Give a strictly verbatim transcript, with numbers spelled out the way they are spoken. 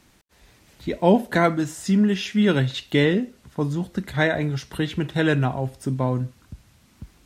Die Aufgabe ist ziemlich schwierig, gell?, versuchte Kai ein Gespräch mit Helena aufzubauen.